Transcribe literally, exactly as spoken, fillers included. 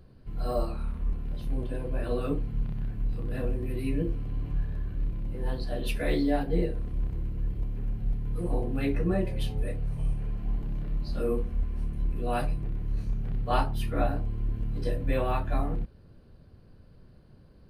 Uh, I just want to tell everybody hello. Hope they're having a good evening. And I just had this crazy idea. I'm going to make a Matrix effect. So, if you like it, like, subscribe, hit that bell icon.